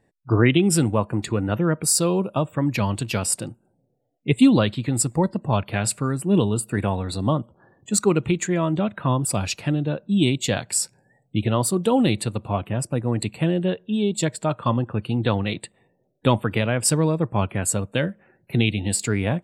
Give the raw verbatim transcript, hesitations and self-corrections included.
Greetings and welcome to another episode of From John to Justin. If you like, you can support the podcast for as little as three dollars a month. Just go to patreon.com slash CanadaEHX. You can also donate to the podcast by going to Canada E H X dot com and clicking donate. Don't forget I have several other podcasts out there. Canadian History X,